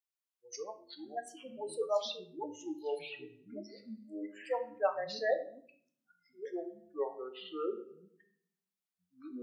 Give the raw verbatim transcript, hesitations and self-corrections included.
Bonjour. Bonjour. Merci de me recevoir chez vous. Cœur du Père Lachaise. Cœur du Père Lachaise.